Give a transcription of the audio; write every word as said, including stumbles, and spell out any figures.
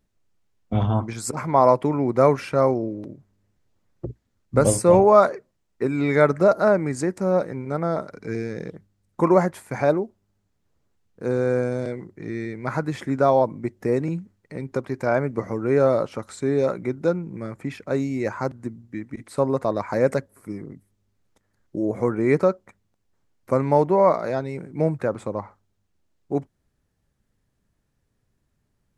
اها. مش زحمة على طول ودوشة و... بس بالضبط. هو الغردقة ميزتها ان انا آه، كل واحد في حاله. آه، آه، محدش ليه دعوة بالتاني. انت بتتعامل بحرية شخصية جدا، ما فيش اي حد بي- بيتسلط على حياتك في وحريتك. فالموضوع يعني ممتع بصراحة.